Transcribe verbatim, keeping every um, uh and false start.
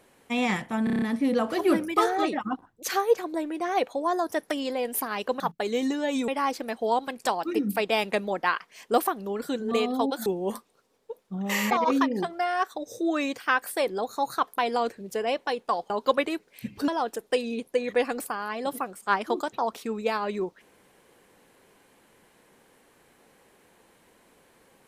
ไงอ่ะตอนนั้นคือเราก็ทำหยุดปึ๊กอะไรไม่ได้เลยเหรอใช่ทำอะไรไม่ได้เพราะว่าเราจะตีเลนซ้ายก็ขับไปเรื่อยๆอยู่ไม่ได้ใช่ไหมเพราะว่ามันจอดอืมติดไฟแดงกันหมดอะแล้วฝั่งนู้นคือเลนเขาก็คืออ๋อไม่ต่อคันได้หยุดข้างหน้าเขาคุยทักเสร็จแล้วเขาขับไปเราถึงจะได้ไปต่อเราก็ไม่ได้เพื่อเราจะตีตีไปทางซ้ายแล้วฝั่งซ้ายเขาก็ต่อคิวยาวอยู่